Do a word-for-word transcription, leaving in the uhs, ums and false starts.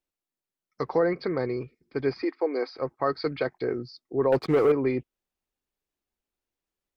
According to many, the deceitfulness of Park's objectives would ultimately lead